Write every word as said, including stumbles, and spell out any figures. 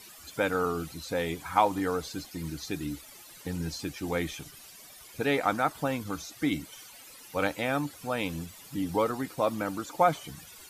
it's better to say how they are assisting the city in this situation. Today, I'm not playing her speech, but I am playing the Rotary Club members' questions.